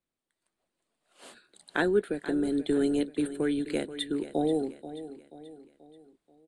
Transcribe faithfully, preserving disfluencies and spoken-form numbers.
I would recommend doing it before you get too old.